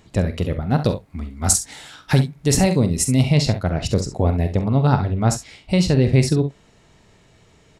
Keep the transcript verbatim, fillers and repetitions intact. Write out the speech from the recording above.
いただければなと思います。はい。で、最後にですね、弊社から一つご案内というものがあります。弊社で Facebook